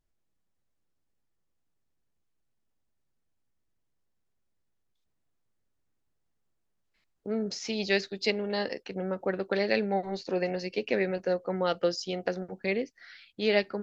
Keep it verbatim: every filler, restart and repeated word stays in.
Mm, sí, yo escuché en una, que no me acuerdo cuál era el monstruo de no sé qué, que había matado como a doscientas mujeres y era como